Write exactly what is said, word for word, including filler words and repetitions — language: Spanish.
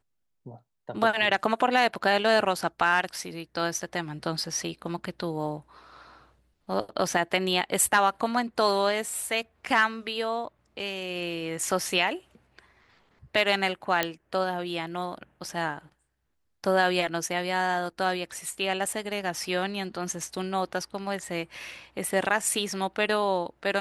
Bueno, Bueno, tampoco. era como por la época de lo de Rosa Parks y, y todo este tema, entonces sí, como que tuvo, o, o sea, tenía, estaba como en todo ese cambio eh, social, pero en el cual todavía no, o sea, todavía no se había dado, todavía existía la segregación y entonces tú notas como ese, ese racismo, pero, pero